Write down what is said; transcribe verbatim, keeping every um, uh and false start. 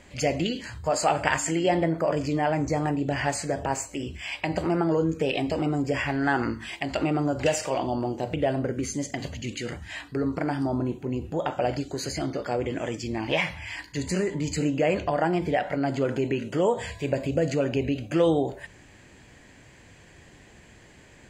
Jadi kok soal keaslian dan keoriginalan jangan dibahas, sudah pasti. Entok memang lonte, entok memang jahanam, entok memang ngegas kalau ngomong, tapi dalam berbisnis entok jujur. Belum pernah mau menipu-nipu, apalagi khususnya untuk K W dan original ya. Jujur dicurigain orang yang tidak pernah jual G B Glow, tiba-tiba jual G B Glow.